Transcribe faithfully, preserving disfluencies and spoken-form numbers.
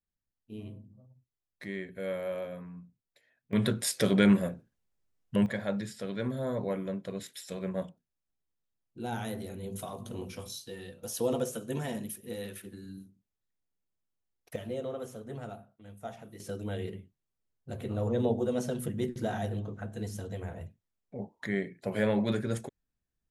مم. اوكي. آم، وانت بتستخدمها ممكن حد يستخدمها ولا انت بس بتستخدمها؟ لا عادي، يعني ينفع اكتر من شخص، آه، بس وانا بستخدمها يعني في آه، في ال... فعليا وانا بستخدمها لا، ما ينفعش حد يستخدمها غيري. لكن لو هي موجودة مثلا في البيت لا عادي، ممكن حد تاني يستخدمها عادي. اوكي، طب هي موجودة كده في